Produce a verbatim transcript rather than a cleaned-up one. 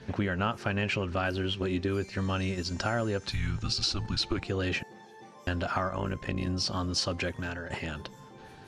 We are not financial advisors. What you do with your money is entirely up to you. This is simply speculation and our own opinions on the subject matter at hand.